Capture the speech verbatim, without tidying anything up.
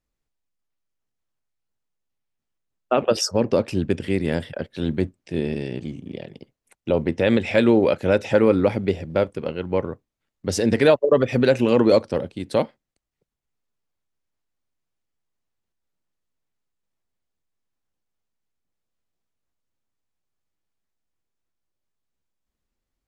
اه بس برضه اكل البيت غير يا اخي. اكل البيت آه، يعني لو بيتعمل حلو واكلات حلوه اللي الواحد بيحبها بتبقى غير بره. بس انت كده بره بتحب الاكل الغربي اكتر اكيد صح؟